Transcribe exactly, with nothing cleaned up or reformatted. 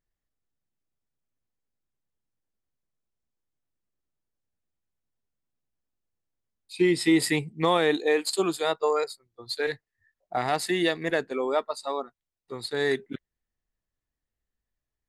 Sí, sí, sí. No, él, él soluciona todo eso. Entonces, ajá, sí, ya, mira, te lo voy a pasar ahora. Entonces,